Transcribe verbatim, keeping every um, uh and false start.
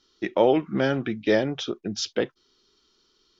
The old man began to inspect